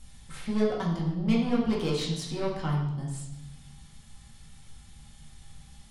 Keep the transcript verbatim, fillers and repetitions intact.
feel under many obligations for your kindness.